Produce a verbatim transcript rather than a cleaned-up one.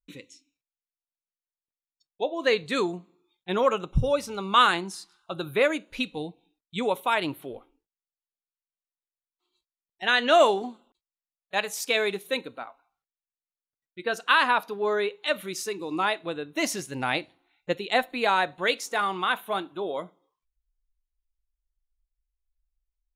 it. What will they do in order to poison the minds of the very people you are fighting for? And I know that it's scary to think about, because I have to worry every single night whether this is the night that the F B I breaks down my front door